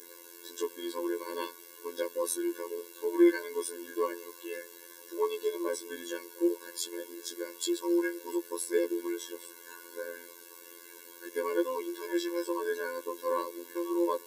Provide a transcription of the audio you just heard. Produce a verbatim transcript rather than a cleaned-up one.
친척들이 서울에 많아 혼자 버스를 타고 서울을 가는 것은 일도 아니었기에 부모님께는 말씀드리지 않고 아침에 일찌감치 서울행 고속버스에 몸을 실었습니다. 네. 그때만 해도 인터넷이 활성화되지 않았던 터라 우편으로